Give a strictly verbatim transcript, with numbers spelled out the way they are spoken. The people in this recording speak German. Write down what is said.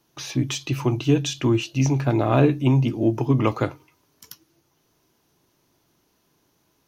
Monoxid diffundiert durch diesen Kanal in die obere Glocke.